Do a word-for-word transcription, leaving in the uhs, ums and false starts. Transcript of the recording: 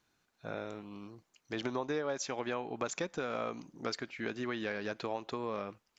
Euh, mais je me demandais, ouais, si on revient au basket, euh, parce que tu as dit, oui, il y a, il y a Toronto. euh,